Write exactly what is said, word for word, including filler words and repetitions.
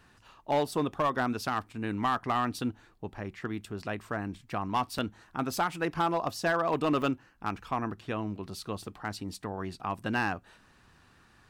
Also in the programme this afternoon, Mark Lawrenson will pay tribute to his late friend John Motson, and the Saturday panel of Sarah O'Donovan and Conor McKeown will discuss the pressing stories of the now.